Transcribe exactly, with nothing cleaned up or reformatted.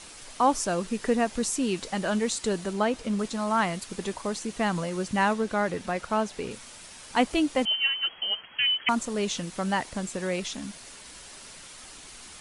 Also, he could have perceived and understood the light in which an alliance with the De Courcy family was now regarded by Crosbie. I think that he had consolation from that consideration.